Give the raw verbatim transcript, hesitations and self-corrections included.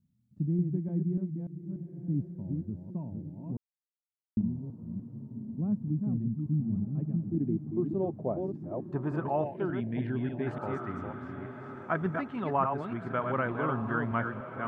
Today's big idea, baseball is a solve. Last weekend in Cleveland, I completed a personal quest to visit all thirty Major League Baseball stadiums. I've been thinking a lot this week about what I learned during my